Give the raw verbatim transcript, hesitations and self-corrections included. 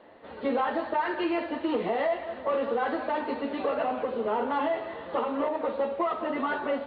कि राजस्थान की ये स्थिति है और इस राजस्थान की स्थिति को अगर हमको सुधारना है तो हम लोगों को सबको अपने दिमाग में